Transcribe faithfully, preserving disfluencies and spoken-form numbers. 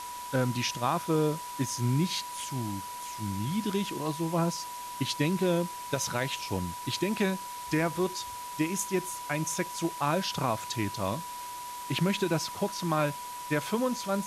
Ähm, die Strafe ist nicht zu zu niedrig oder so was. Ich denke, das reicht schon. Ich denke, der wird der ist jetzt ein Sexualstraftäter. Ich möchte das kurz mal der fünfundzwanzig